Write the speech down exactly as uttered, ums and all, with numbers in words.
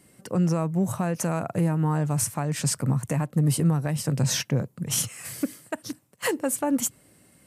Unser Buchhalter ja mal was Falsches gemacht. Der hat nämlich immer recht und das stört mich. Das fand ich